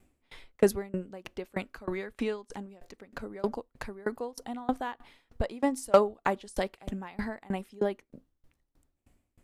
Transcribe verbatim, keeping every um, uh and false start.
because we're in like different career fields and we have different career go- career goals and all of that. But even so, I just like admire her, and I feel like